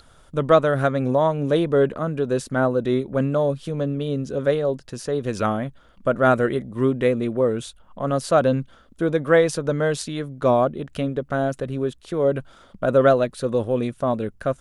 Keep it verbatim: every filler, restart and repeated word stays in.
The brother having long laboured under this malady, when no human means availed to save his eye, but rather it grew daily worse, on a sudden, through the grace of the mercy of God, it came to pass that he was cured by the relics of the Holy Father Cuthbert.